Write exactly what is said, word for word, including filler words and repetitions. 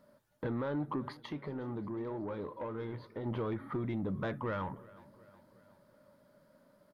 A man cooks chicken on the grill while others enjoy food in the background.